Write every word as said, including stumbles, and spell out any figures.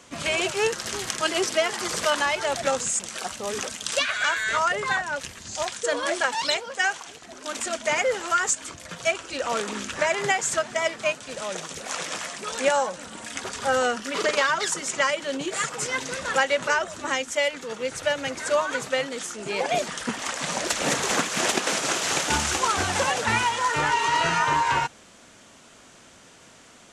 Kegel und das wird jetzt da niedergelassen. Affolter. Affolter auf achtzehnhundert Meter. Und das Hotel heißt Eckelalm. Wellness Hotel Eckelalm. Ja, äh, mit der Jause ist leider nicht, weil den braucht man halt selber. Aber jetzt werden wir gezogen, das Wellness in die.